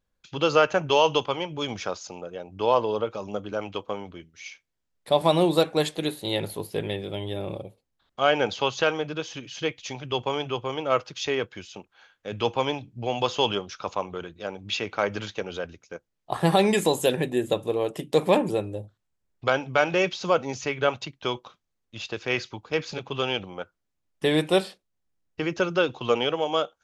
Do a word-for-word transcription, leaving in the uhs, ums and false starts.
Bu da zaten doğal dopamin buymuş aslında. Yani doğal olarak alınabilen dopamin buymuş. Kafanı uzaklaştırıyorsun yani sosyal medyadan genel olarak. Aynen, sosyal medyada sü- sürekli çünkü dopamin dopamin artık şey yapıyorsun. E, dopamin bombası oluyormuş kafam böyle. Yani bir şey kaydırırken özellikle. Hangi sosyal medya hesapları var? TikTok var mı sende? Ben bende hepsi var. Instagram, TikTok, işte Facebook hepsini kullanıyorum ben. Twitter? Twitter'da kullanıyorum ama